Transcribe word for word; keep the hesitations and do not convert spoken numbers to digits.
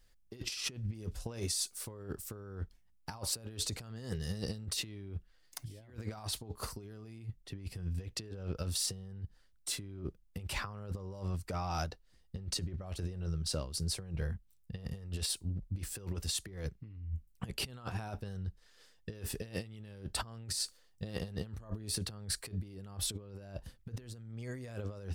it should be a place for for outsiders to come in and, and to yeah. hear the gospel clearly, to be convicted of, of sin, to encounter the love of God, and to be brought to the end of themselves and surrender and, and just be filled with the Spirit. Mm. It cannot happen if, and you know, tongues and improper use of tongues could be an obstacle to that, but there's a myriad of other